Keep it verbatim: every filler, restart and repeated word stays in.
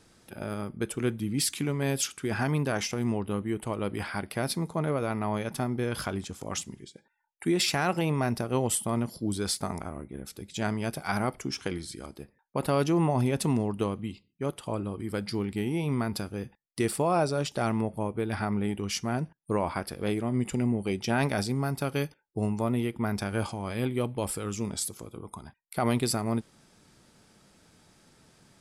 به طول دویست کیلومتر توی همین دشت‌های مردابی و طالابی حرکت میکنه و در نهایت هم به خلیج فارس میریزه. توی شرق این منطقه استان خوزستان قرار گرفته که جمعیت عرب توش خیلی زیاده. با توجه به ماهیت مردابی یا طالابی و جلگه‌ای این منطقه، دفاع ازش در مقابل حمله دشمن راحته و ایران میتونه موقع جنگ از این منطقه به عنوان یک منطقه حائل یا بافر زون استفاده بکنه. کما اینکه زمان